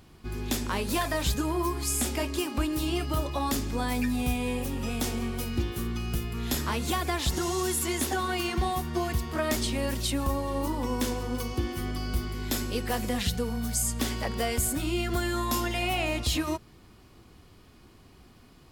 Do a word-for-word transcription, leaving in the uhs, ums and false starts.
А я дождусь, каких бы ни был он планет, а я дождусь, звездой ему путь прочерчу. И как дождусь, тогда я с ним и улечу.